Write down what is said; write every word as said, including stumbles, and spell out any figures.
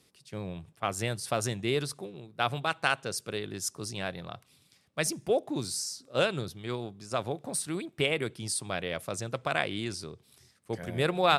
que tinham fazendas, fazendeiros, com, davam batatas para eles cozinharem lá. Mas em poucos anos, meu bisavô construiu um império aqui em Sumaré, a Fazenda Paraíso. Foi Caramba. o primeiro